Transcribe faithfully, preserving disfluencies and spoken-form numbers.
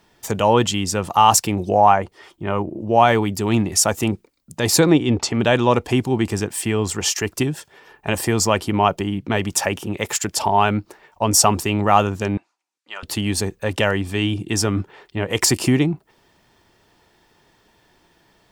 methodologies of asking why, you know, why are we doing this? I think they certainly intimidate a lot of people because it feels restrictive and it feels like you might be maybe taking extra time on something rather than, you know, to use a, a Gary Vee-ism, you know, executing.